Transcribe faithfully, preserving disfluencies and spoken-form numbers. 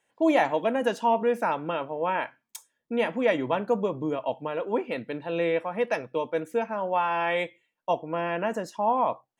ผู้ใหญ่เขาก็น่าจะชอบด้วยซ้ำอ่ะเพราะว่าเนี่ยผู้ใหญ่อยู่บ้านก็เบื่อเบื่อออกมาแล้วอุ้ยเห็นเป็นทะเลเขาให้แต่งตัวเป็นเสื้อฮาวายออกมาน่าจะชอบ